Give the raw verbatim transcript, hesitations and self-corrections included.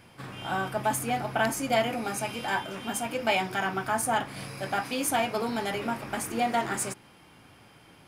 uh, kepastian operasi dari Rumah Sakit uh, Rumah Sakit Bayangkara Makassar, tetapi saya belum menerima kepastian dan akses.